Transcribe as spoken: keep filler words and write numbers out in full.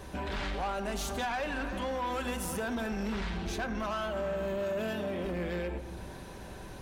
وانا اشتعل طول الزمن شمعة